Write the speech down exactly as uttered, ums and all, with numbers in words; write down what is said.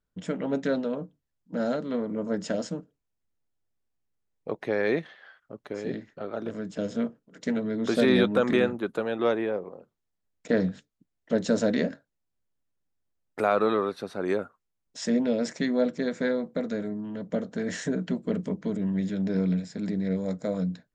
Yo no, mentira, no. Nada, lo, lo rechazo. Ok, ok, Sí, lo hágale. rechazo porque no me Pues sí, gustaría yo también, mutilar. yo también lo haría, weón. ¿Qué? ¿Rechazaría? Claro, lo rechazaría. Sí, no, es que igual que feo perder una parte de tu cuerpo por un millón de dólares, el dinero va acabando.